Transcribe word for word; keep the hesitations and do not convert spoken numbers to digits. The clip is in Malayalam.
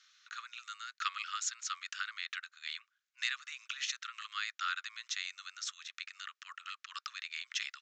രാഘവനിൽ നിന്ന് കമൽഹാസൻ സംവിധാനം ഏറ്റെടുക്കുകയും നിരവധി ഇംഗ്ലീഷ് ചിത്രങ്ങളുമായി താരതമ്യം ചെയ്യുന്നുവെന്ന് സൂചിപ്പിക്കുന്ന റിപ്പോർട്ടുകൾ പുറത്തുവരികയും ചെയ്തു.